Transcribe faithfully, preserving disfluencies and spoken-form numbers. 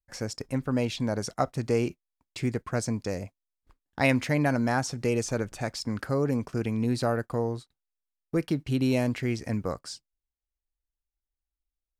access to information that is up to date to the present day. I am trained on a massive data set of text and code, including news articles, Wikipedia entries, and books.